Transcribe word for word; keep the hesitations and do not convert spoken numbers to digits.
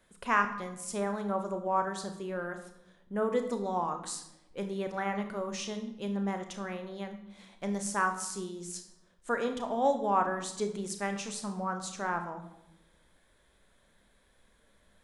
captains sailing over the waters of the earth noted the logs in the Atlantic Ocean, in the Mediterranean, and the South Seas, for into all waters did these venturesome ones travel.